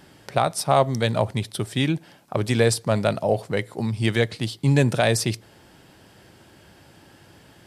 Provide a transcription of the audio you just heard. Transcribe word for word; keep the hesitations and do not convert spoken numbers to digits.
Platz haben, wenn auch nicht zu viel. Aber die lässt man dann auch weg, um hier wirklich in den dreißig